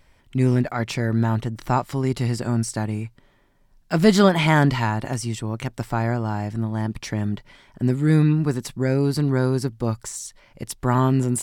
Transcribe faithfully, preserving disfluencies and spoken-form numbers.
Newland Archer mounted thoughtfully to his own study. A vigilant hand had, as usual, kept the fire alive and the lamp trimmed, and the room with its rows and rows of books, its bronze and